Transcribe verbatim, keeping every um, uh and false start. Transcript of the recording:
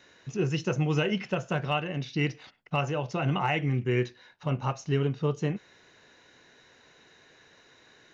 sich das Mosaik, das da gerade entsteht, quasi auch zu einem eigenen Bild von Papst Leo dem vierzehnten